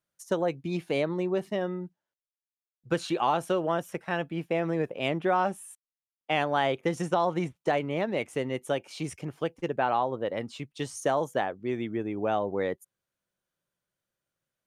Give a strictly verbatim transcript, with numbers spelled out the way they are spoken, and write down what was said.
to, like, be family with him, but she also wants to kinda be family with Andros, and, like, there's just all these dynamics, and it's like she's conflicted about all of it, and she just sells that really, really well where it's